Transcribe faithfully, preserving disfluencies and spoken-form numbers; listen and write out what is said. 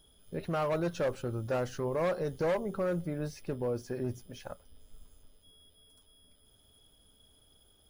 یک مقاله چاپ شده در شورا ادعا می‌کند ویروسی که باعث ایدز می‌شود.